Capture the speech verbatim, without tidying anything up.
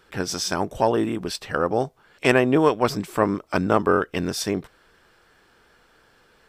because the sound quality was terrible. And I knew it wasn't from a number in the same